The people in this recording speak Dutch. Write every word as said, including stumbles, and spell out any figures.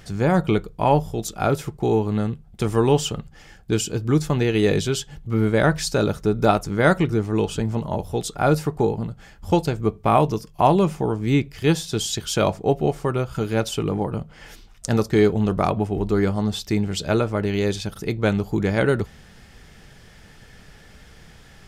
werkelijk al Gods uitverkorenen te verlossen. Dus het bloed van de Heer Jezus bewerkstelligde daadwerkelijk de verlossing van al Gods uitverkorenen. God heeft bepaald dat alle voor wie Christus zichzelf opofferde, gered zullen worden. En dat kun je onderbouwen bijvoorbeeld door Johannes tien vers elf, waar de Heer Jezus zegt, ik ben de goede herder.